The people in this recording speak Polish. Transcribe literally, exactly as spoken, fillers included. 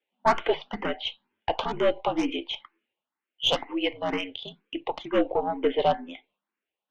Łatwo spytać, a trudno odpowiedzieć — rzekł jednoręki i pokiwał głową bezradnie.